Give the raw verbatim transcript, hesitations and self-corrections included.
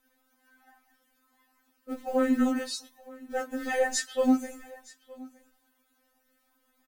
Before he noticed that the man's clothing